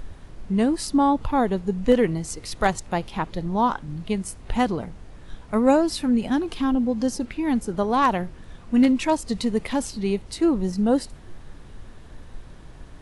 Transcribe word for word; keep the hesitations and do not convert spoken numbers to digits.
No small part of the bitterness expressed by Captain Lawton against the peddler arose from the unaccountable disappearance of the latter when entrusted to the custody of two of his most